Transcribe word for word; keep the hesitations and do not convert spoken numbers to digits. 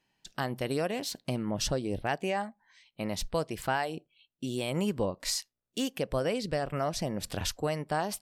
anteriores en Mosoyo Irratia, en Spotify y en iVoox, y que podéis vernos en nuestras cuentas